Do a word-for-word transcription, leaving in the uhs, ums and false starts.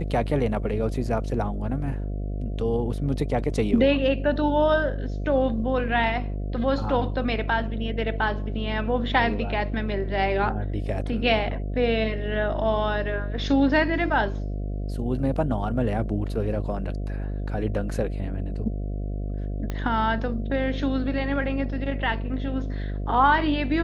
क्या क्या लेना पड़ेगा उसी हिसाब से लाऊंगा ना मैं, तो उसमें मुझे क्या क्या चाहिए होगा? देख, एक तो तू वो स्टोव बोल रहा है, तो वो स्टोव हाँ तो मेरे पास भी नहीं है, तेरे पास भी नहीं है, वो शायद सही बात डिकैत में मिल जाएगा। हाँ डिकैत में ठीक मिल है, जाएगा। फिर और शूज है तेरे पास? शूज़ मेरे पास नॉर्मल है यार, बूट्स वगैरह कौन रखता है, खाली डंक से रखे हैं मैंने तो। हाँ तो फिर शूज भी लेने पड़ेंगे तुझे, ट्रैकिंग शूज। और ये भी